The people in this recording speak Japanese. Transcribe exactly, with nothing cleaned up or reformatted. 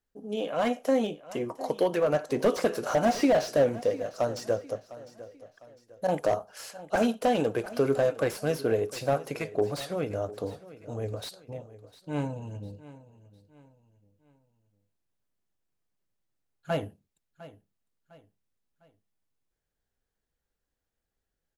に会いたいっていうことではなくて、どっちかっていうと話がしたいみたいな感じだった。なんか、会いたいのベクトルがやっぱりそれぞれ違って結構面白いなと思いましたね。うん。はい。